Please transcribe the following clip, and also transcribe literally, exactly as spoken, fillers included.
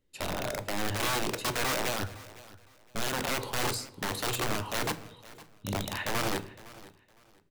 فهل في طريقة بقى من الأول خالص موصلش للمرحلة دي؟ يعني أحاول